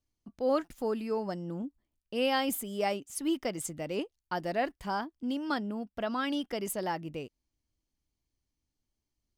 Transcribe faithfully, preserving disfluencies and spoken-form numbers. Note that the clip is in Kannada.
ಪೋರ್ಟ್‌ಫೋಲಿಯೊವನ್ನು ಎಐಸಿಐ ಸ್ವೀಕರಿಸಿದರೆ, ಅದರರ್ಥ ನಿಮ್ಮನ್ನು ಪ್ರಮಾಣೀಕರಿಸಲಾಗಿದೆ.